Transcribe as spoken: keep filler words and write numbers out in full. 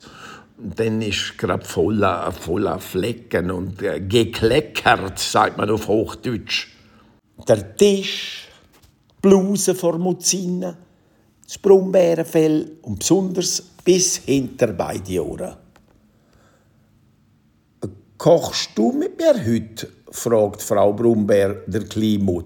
Und dann ist gerade voller, voller Flecken und äh, gekleckert, sagt man auf Hochdeutsch. Der Tisch, die Bluse vor Muzine, das Brombeerenfell und besonders bis hinter beide Ohren. «Kochst du mit mir heute?» fragt Frau Brombeer der Kleinmutter.